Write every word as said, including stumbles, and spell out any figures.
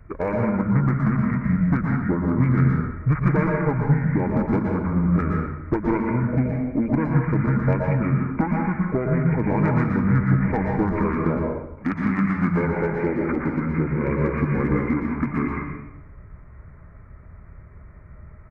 आने महीने में कीमतें भी बढ़ रही हैं, जिसके बाद हम भी ज्यादा बढ़ रही हैं। पंद्रह जून को ओगरा की सब्जी आती है तो इससे कौमी खजाने में मजीद नुकसान बढ़ जाएगा। इसलिए जिम्मेदार खामखा वक्त चल रहा है।